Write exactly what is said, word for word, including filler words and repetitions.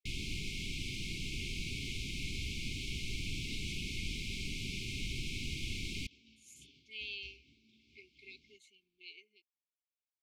Sí, yo creo que cien veces.